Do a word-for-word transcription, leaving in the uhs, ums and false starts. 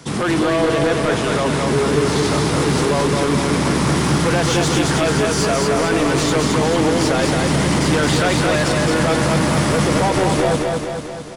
It's pretty low, the head pressure don't go good, it's low too. But that's just because it's, uh, we're running it so cold inside. See our sight glass, let the bubbles roll.